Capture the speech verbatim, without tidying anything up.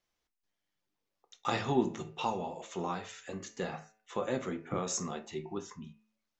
I hold the power of life and death for every person I take with me.